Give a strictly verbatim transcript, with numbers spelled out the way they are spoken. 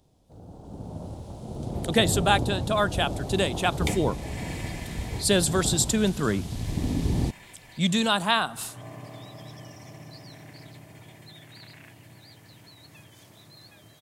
Okay, so back to, to our chapter today, chapter four. It says verses two and three. You do not have.